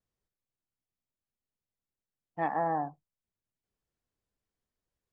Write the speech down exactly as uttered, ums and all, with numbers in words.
Heeh.